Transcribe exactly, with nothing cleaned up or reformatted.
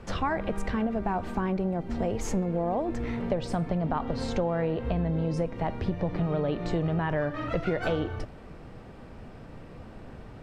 Heart, it's kind of about finding your place in the world. There's something about the story and the music that people can relate to, no matter if you're eight